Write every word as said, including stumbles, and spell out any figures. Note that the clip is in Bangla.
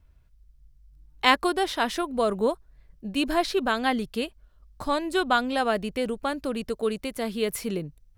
একদা শাসকবর্গ দ্বিভাষী বাঙ্গালীকে খঞ্জ বাংলাবাদীতে রূপান্তরিত করিতে চাহিয়াছিলেন।